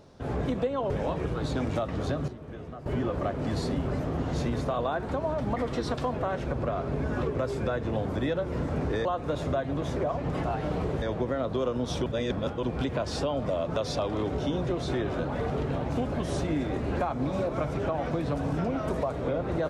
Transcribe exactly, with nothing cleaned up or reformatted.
E bem óbvio, nós temos já duzentas empresas na fila para aqui se, se instalar, então é uma notícia fantástica para a cidade de Londrina. É, do lado da cidade industrial, é, o governador anunciou a duplicação da, da Saúl Quinde, ou seja, tudo se caminha para ficar uma coisa muito bacana e a